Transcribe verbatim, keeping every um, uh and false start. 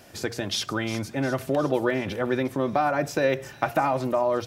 six inch screens in an affordable range, everything from about, I'd say, one thousand dollars